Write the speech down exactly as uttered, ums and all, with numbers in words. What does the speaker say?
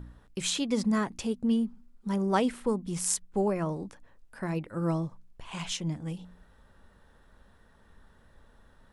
"If she does not take me, my life will be spoiled," cried Earl passionately.